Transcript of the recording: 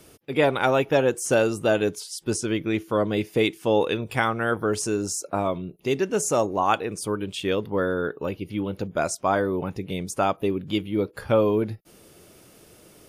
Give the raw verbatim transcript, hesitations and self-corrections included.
Again, I like that it says that it's specifically from a fateful encounter versus, um, they did this a lot in Sword and Shield where, like, if you went to Best Buy or we went to GameStop, they would give you a code